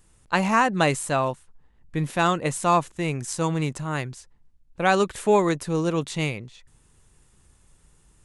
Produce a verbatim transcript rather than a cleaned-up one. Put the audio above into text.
I had myself been found a soft thing so many times that I looked forward to a little change.